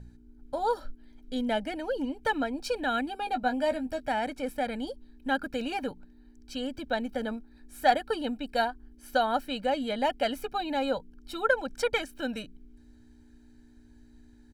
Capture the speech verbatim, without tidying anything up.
ఓహ్! ఈ నగను ఇంత మంచి నాణ్యమైన బంగారంతో తయారు చేస్తారని నాకు తెలియదు. చేతిపనితనం, సరకు ఎంపిక సాఫీగా ఎలా కలిసిపోయినాయో చూడ ముచ్చటేస్తుంది.